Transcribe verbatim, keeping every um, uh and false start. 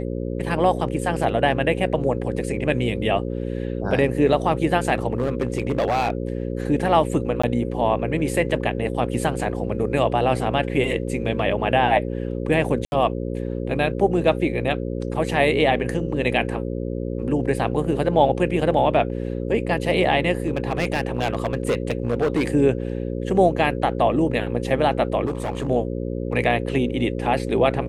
ทางลอกความคิดสร้างสรรค์เราได้มันได้แค่ประมวลผลจากสิ่งที่มันมีอย่างเดียวประเด็นคือแล้วความคิดสร้างสรรค์ของมนุษย์มันเป็นสิ่งที่แบบว่าคือถ้าเราฝึกมันมาดีพอมันไม่มีเส้นจำกัดในความคิดสร้างสรรค์ของมนุษย์เนี่ยหรอปะเราสามารถ create สิ่งใหม่ๆออกมาได้เพื่อให้คนชอบดังนั้นพวกมือกราฟิกอันเนี้ยเขาใช้ เอ ไอ เป็นเครื่องมือในการทำรูปด้วยซ้ำก็คือเขาจะมองว่าเพื่อนพี่เขาจะมองว่าแบบเฮ้ยการใช้ เอ ไอ เนี่ยคือมันทำให้การทำงานของเขามันเสร็จจากเหมือนปกติคือชั่วโมงการตัดต่อรูปเนี่ยมันใช้เวลาตัดต่อรูปสองชั่วโมงในการ clean edit touch หรือว่าท